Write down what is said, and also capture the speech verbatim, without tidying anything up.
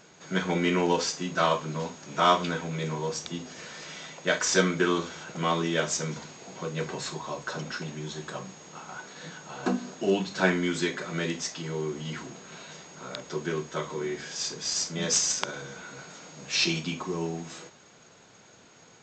mého minulosti, dávno, dávného minulosti. Jak jsem byl malý, já jsem hodně poslouchal country music a, a, a old time music amerického jihu. A to byl takový směs uh, Shady Grove,